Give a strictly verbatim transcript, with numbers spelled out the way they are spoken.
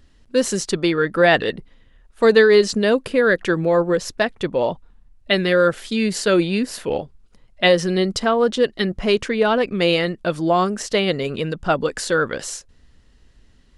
This is to be regretted, for there is no character more respectable, and there are few so useful, as an intelligent and patriotic man of long standing in the public service.